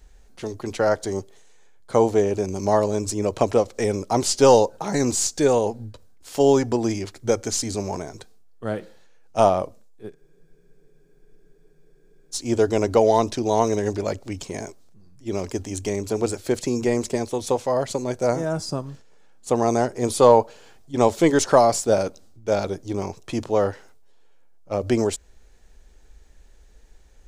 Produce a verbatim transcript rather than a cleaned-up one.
from contracting COVID, and the Marlins, you know, pumped up. And I'm still, I am still fully believed that this season won't end. Right. Uh, it's either going to go on too long and they're going to be like, we can't, you know, get these games. And was it fifteen games canceled so far? Something like that? Yeah, some. Somewhere around there. And so, you know, fingers crossed that, that you know, people are uh, being